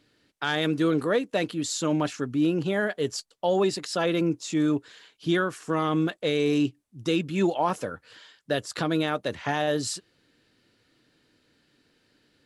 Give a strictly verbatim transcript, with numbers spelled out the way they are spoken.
I am doing great. Thank you so much for being here. It's always exciting to hear from a debut author that's coming out that has